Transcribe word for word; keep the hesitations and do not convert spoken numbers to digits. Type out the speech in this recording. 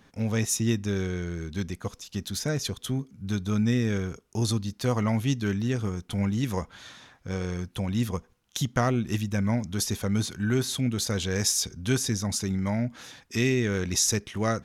On va essayer de, de décortiquer tout ça et surtout de donner euh, aux auditeurs l'envie de lire ton livre, euh, ton livre qui parle évidemment de ces fameuses leçons de sagesse, de ces enseignements et euh, les sept lois